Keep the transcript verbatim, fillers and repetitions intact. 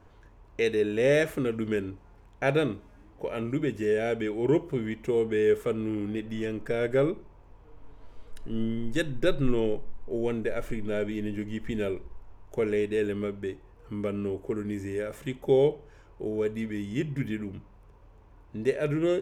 eɗe leefna ɗumen adan ko anduɓe jeeyaɓe Europe wittoɓe fannu neɗɗiyankagal jeddatno wonde Afrique naaɓe ina jogui pinal ko leyɗele mabɓe banno colonisé Afrique ko waɗiɓe yeddude ɗum nde aduna